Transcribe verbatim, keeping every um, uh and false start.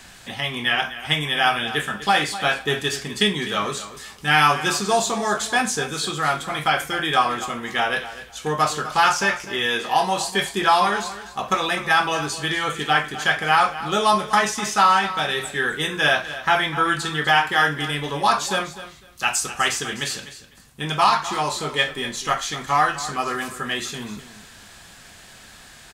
and hanging it, hanging it out in a different place, but they've discontinued those. Now, this is also more expensive. This was around twenty-five, thirty dollars when we got it. Squirrelbuster Classic is almost fifty dollars. I'll put a link down below this video if you'd like to check it out. A little on the pricey side, but if you're into having birds in your backyard and being able to watch them, that's the price of admission. In the box, you also get the instruction card, some other information